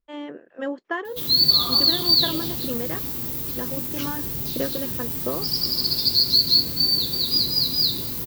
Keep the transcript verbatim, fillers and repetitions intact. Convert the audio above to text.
Eh, me gustaron, yo creo que me gustaron más las primeras, las últimas creo que les faltó.